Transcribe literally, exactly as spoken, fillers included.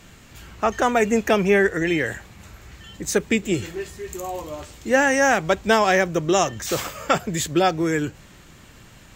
How come I didn't come here earlier? It's a pity. It's a mystery to all of us. Yeah, yeah. But now I have the blog. So this blog will